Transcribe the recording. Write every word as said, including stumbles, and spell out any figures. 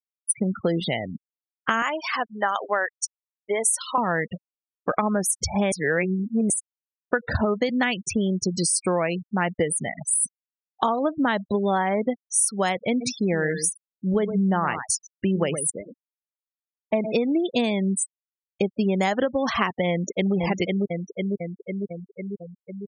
conclusion. I have not worked this hard for almost ten years for COVID nineteen to destroy my business. All of my blood, sweat, and tears would not be wasted. And in the end, if the inevitable happened and we had to end, end, end, end, end, end, end,